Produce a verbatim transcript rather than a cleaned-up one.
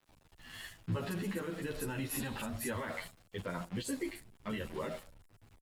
Batetik erretiratzen ari ziren frantziarrak, eta, bestetik, aliatuak.